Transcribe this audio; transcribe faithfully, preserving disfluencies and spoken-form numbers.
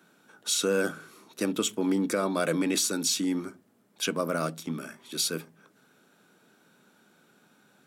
se těmto vzpomínkám a reminiscencím třeba vrátíme, že se